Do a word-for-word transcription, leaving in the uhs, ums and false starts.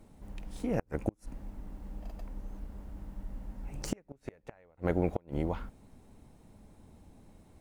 เฮียแต่กูเฮียกูเสียใจว่ะทำไมกูเป็นคนอย่างนี้วะ